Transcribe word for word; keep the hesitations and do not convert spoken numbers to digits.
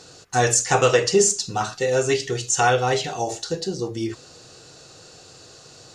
Als Kabarettist machte er sich durch zahlreiche Auftritte sowie